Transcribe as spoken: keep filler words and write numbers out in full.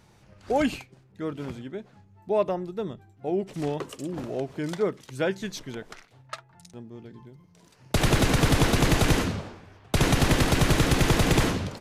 Oy! Gördüğünüz gibi. Bu adamdı değil mi? Avuk mu? Oo, Avuk M dört. Güzel kill çıkacak. Ben böyle gidiyorum.